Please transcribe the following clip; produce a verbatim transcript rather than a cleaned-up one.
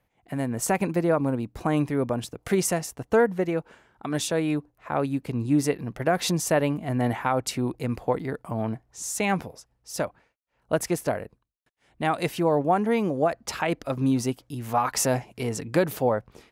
And then the second video, I'm going to be playing through a bunch of the presets. The third video, I'm going to show you how you can use it in a production setting and then how to import your own samples. So let's get started. Now, if you're wondering what type of music Evoxa is good for,